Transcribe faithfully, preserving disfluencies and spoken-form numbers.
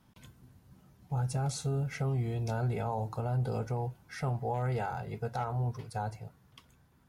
瓦加斯生于南里奥格兰德州圣博尔雅一个大牧主家庭。